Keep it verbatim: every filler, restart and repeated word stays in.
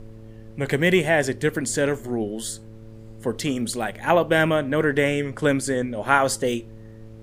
The committee has a different set of rules for teams like Alabama, Notre Dame, Clemson, Ohio State,